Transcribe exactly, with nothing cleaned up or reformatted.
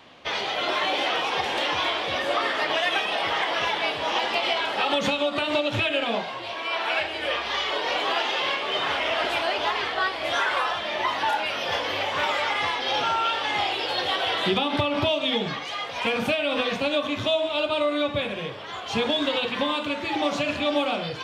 Vamos agotando el género. Y van para el podium. Tercero del Estadio Gijón, Álvaro Riopedre. Segundo del Gijón Atletismo, Sergio Morales.